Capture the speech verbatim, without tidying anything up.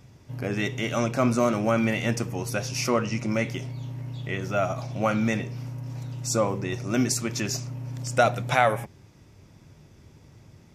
because it, it only comes on in one minute intervals. That's the shortest you can make it, is uh, one minute. So the limit switches stop the power.